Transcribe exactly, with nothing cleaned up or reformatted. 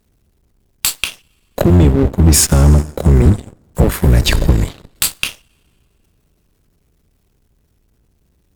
kumi bw'okubisaamu kkumi ofuna kikumi.